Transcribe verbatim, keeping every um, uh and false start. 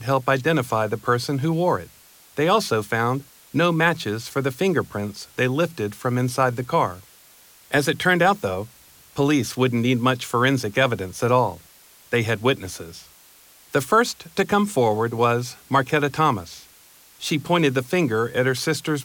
help identify the person who wore it. They also found no matches for the fingerprints they lifted from inside the car. As it turned out, though, police wouldn't need much forensic evidence at all. They had witnesses. The first to come forward was Marquetta Thomas. She pointed the finger at her sister's